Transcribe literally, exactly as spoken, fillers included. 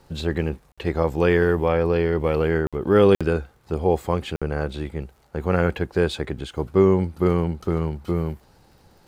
they're going to take off layer by layer by layer, but really the, the whole function of an ad is you can, like when I took this, I could just go boom, boom, boom, boom.